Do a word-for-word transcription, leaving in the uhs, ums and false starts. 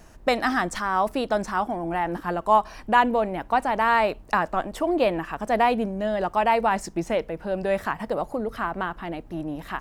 เป็นอาหารเช้าฟรีตอนเช้าของโรงแรมนะคะแล้วก็ด้านบนเนี่ยก็จะได้อ่าตอนช่วงเย็นนะคะก็จะได้ดินเนอร์แล้วก็ได้ไวน์สุดพิเศษไปเพิ่มด้วยค่ะถ้าเกิดว่าคุณลูกค้ามาภายในปีนี้ค่ะ